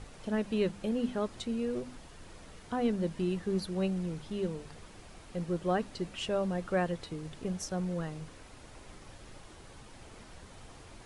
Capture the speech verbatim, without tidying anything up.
Can I be of any help to you? I am the bee whose wing you healed, and would like to show my gratitude in some way."